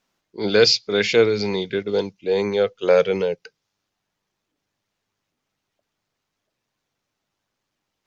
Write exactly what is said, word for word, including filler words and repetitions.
Less pressure is needed when playing your clarinet.